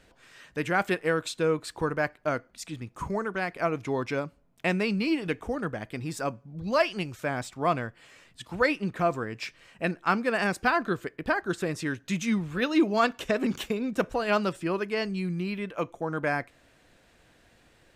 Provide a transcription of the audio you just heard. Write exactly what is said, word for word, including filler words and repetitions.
They drafted Eric Stokes, quarterback, uh, excuse me, cornerback out of Georgia, and they needed a cornerback, and he's a lightning fast runner. He's great in coverage, and I'm going to ask Packer, Packers fans here, did you really want Kevin King to play on the field again? You needed a cornerback.